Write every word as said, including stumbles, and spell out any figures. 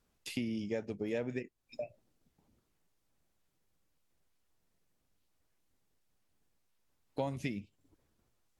ठीक है तो भैया अभी देख। कौन सी?